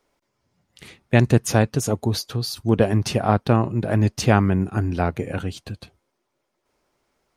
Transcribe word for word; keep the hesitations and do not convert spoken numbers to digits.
Während der Zeit des Augustus wurde ein Theater und eine Thermenanlage errichtet.